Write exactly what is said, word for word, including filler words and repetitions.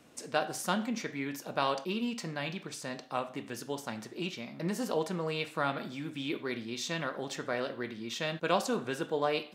that the sun contributes about eighty to ninety percent of the visible signs of aging. And this is ultimately from U V radiation or ultraviolet radiation, but also visible light,